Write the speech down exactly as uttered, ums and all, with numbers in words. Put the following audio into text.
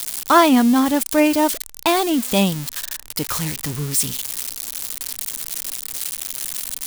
I am not afraid of anything," declared the Woozy.